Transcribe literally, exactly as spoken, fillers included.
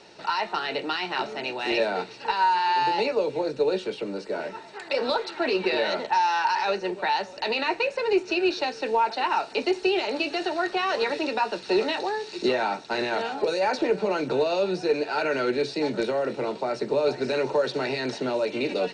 I find, at my house anyway. Yeah. Uh, the meatloaf was delicious from this guy. It looked pretty good. Yeah. Uh, I was impressed. I mean, I think some of these T V chefs should watch out. If this C N N gig doesn't work out, you ever think about the Food Network? Yeah, I know. You know. Well, they asked me to put on gloves, and I don't know, it just seemed bizarre to put on plastic gloves, but then, of course, my hands smell like meatloaf.